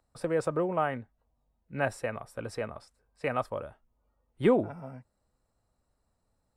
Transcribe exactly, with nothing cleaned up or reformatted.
Cerveza Broline näst senast, eller senast. Senast var det. Jo! Aha.